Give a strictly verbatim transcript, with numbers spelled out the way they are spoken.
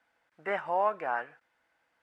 behagar